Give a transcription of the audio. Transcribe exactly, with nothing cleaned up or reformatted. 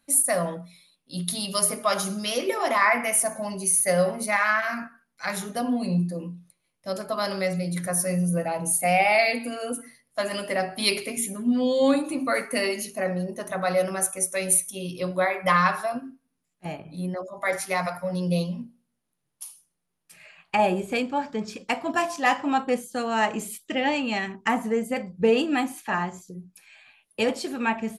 condição e que você pode melhorar dessa condição já ajuda muito. Então, estou tomando minhas medicações nos horários certos, fazendo terapia, que tem sido muito importante para mim. Estou trabalhando umas questões que eu guardava é. e não compartilhava com ninguém. É, isso é importante. É compartilhar com uma pessoa estranha, às vezes é bem mais fácil. Eu tive uma questão